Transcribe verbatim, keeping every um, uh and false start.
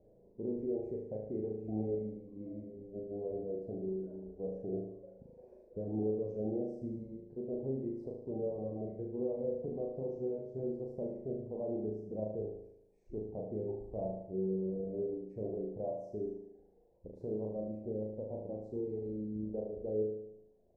Urodziłem się w takiej rodzinie i, i moim ojcem był właśnie Jan Młodożeniec i trudno powiedzieć, co wpłynęło na mój wybór, ale chyba to, że, że zostaliśmy wychowani z bratem wśród papierów, farb, yy, ciągłej pracy. Obserwowaliśmy, jak tata pracuje i daje